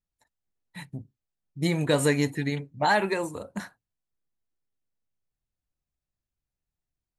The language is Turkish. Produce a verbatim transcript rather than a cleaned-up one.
Diyeyim gaza getireyim. Ver gazı.